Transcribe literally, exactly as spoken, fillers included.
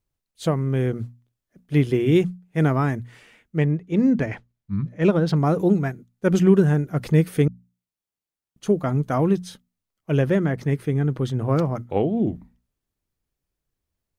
som øh, blev læge hen ad vejen. Men inden da, mm. allerede som meget ung mand, der besluttede han at knække fingre to gange dagligt, og lade være med at knække fingrene på sin højre hånd. Oh.